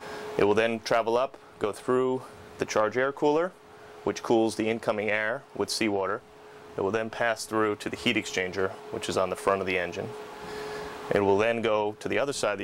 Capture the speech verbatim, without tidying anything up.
It will then travel up, go through the charge air cooler, which cools the incoming air with seawater. It will then pass through to the heat exchanger, which is on the front of the engine. It will then go to the other side of the